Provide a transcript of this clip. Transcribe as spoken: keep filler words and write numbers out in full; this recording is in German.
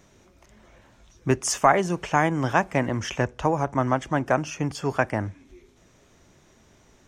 Mit zwei so kleinen Rackern im Schlepptau hat man manchmal ganz schön zu rackern.